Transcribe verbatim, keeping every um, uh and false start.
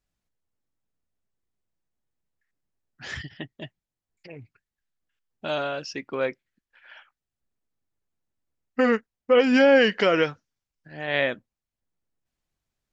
Ah, sei como é. que- Mas e aí, cara? É,